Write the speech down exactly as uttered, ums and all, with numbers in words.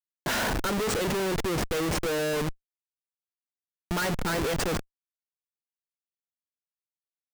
I'm just entering into a space where my prime interest